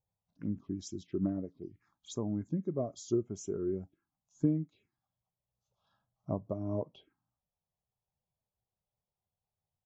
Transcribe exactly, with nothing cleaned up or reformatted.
increases dramatically. So when we think about surface area, think about